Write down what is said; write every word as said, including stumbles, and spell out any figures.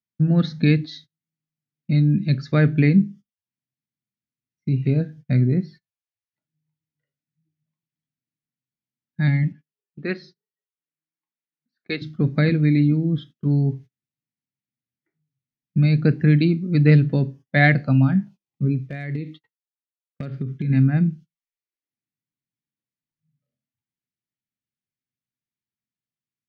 one more sketch in X Y plane. See here, like this, and this sketch profile will use to make a three D with the help of pad command. We'll pad it for fifteen millimeters.